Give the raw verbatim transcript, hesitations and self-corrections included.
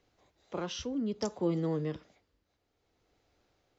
прошу не такой номер